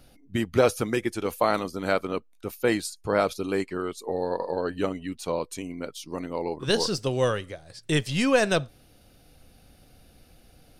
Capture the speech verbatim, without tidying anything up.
be blessed to make it to the finals than having to, to face perhaps the Lakers or, or a young Utah team that's running all over the This court. Is the worry, guys. If you end up